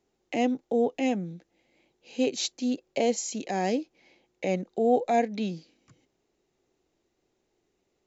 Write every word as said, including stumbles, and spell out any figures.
M O M, H T S C I and O R D